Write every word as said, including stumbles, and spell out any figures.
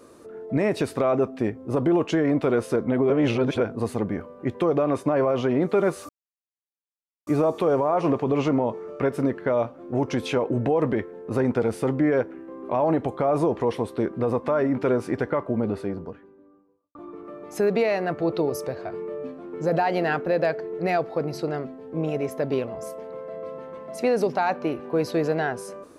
neće stradati za bilo čije interese, nego da vi želite za Srbiju. I to je danas najvažniji interes. I zato je važno da podržimo predsjednika Vučića u borbi za interes Srbije, a on je pokazao u prošlosti da za taj interes itekako ume da se izbori. Srbija je na putu uspeha. Za dalji napredak neophodni su nam mir i stabilnost. Svi rezultati koji su iza nas